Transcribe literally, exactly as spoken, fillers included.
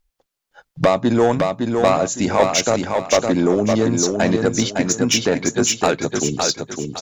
Babylon, Babylon war als die Hauptstadt Babyloniens eine der wichtigsten Städte des Altertums.